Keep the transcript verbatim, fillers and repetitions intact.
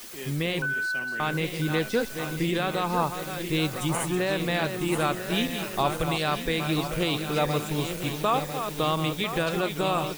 मैं आने किले च पीरा दा हा ते जिसले मैं अद्धी राती अपने आपे गी उत्थे इकला महसूस किता तां मिगी डर लगा।